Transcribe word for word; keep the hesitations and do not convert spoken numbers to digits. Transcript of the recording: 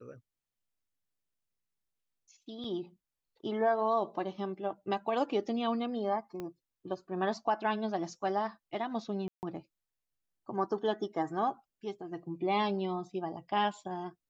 ¿verdad? Sí, y luego, por ejemplo, me acuerdo que yo tenía una amiga que los primeros cuatro años de la escuela éramos un y mugre, como tú platicas, ¿no? Fiestas de cumpleaños, iba a la casa,